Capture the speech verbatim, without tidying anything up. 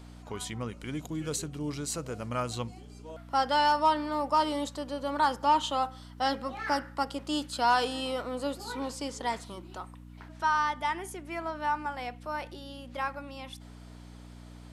koji su imali priliku i da se druže sa Deda Mrazom. Pa da, ja volim Novu godinu što je Deda Mraz došao, zbog paketića i zašto smo svi srećni i tako. Pa danas je bilo veoma lepo i drago mi je što